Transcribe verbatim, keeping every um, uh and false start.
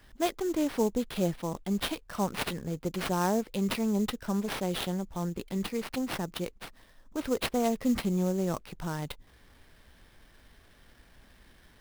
Let them therefore be careful and check constantly the desire of entering into conversation upon the interesting subjects with which they are continually occupied.